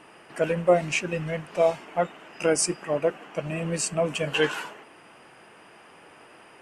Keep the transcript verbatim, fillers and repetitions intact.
Kalimba initially meant the Huck Tracy product; the name is now generic.